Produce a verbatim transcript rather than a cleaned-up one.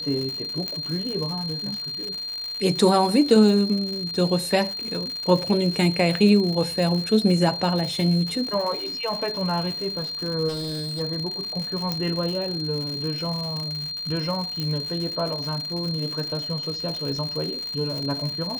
t'es, t'es beaucoup plus libre hein, de faire ce que tu veux. Et tu aurais envie de, de refaire, reprendre une quincaillerie ou refaire autre chose, mis à part la chaîne YouTube? Non, ici en fait on a arrêté parce que euh, il y avait beaucoup de concurrence déloyale euh, de gens, de gens qui ne payaient pas leurs impôts ni les prestations sociales sur les employés de la, la concurrence.